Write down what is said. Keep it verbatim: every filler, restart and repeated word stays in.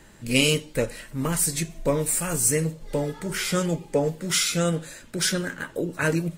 Guenta, massa de pão, fazendo pão, puxando o pão, puxando, puxando ali o